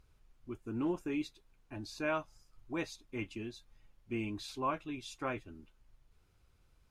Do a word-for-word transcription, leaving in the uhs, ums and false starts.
with the northeast and southwest edges being slightly straightened.